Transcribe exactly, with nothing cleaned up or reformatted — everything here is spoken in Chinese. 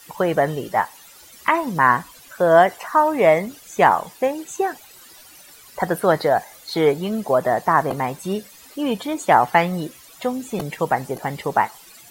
绘本里的艾玛和超人小飞象，它的作者是英国的大卫麦基，预知晓翻译，中信出版集团出版。